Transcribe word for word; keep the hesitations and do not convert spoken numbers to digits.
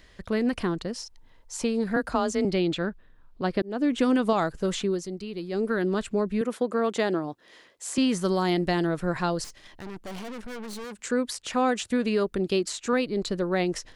exclaimed the Countess, seeing her cause in danger. Like another Joan of Arc, though she was indeed a younger and much more beautiful girl general, seized the lion banner of her house, and at the head of her reserve troops charged through the open gate straight into the ranks